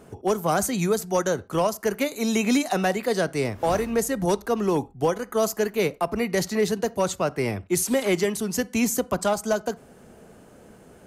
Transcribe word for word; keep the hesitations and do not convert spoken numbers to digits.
और वहाँ से यूएस बॉर्डर क्रॉस करके इलीगली अमेरिका जाते हैं और इनमें से बहुत कम लोग बॉर्डर क्रॉस करके अपनी डेस्टिनेशन तक पहुंच पाते हैं। इसमें एजेंट्स उनसे तीस से पचास लाख तक